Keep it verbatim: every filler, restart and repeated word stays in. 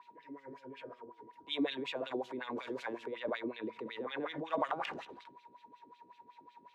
Email विशाल गोपी नाम का जो फाइनल पेज है भाई उन्होंने लिख के भेजा, मैंने भी पूरा पढ़ा।